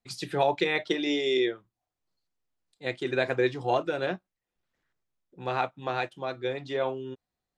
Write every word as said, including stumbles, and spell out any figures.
Stephen Hawking é aquele é aquele da cadeira de roda, né? Mahatma Gandhi é um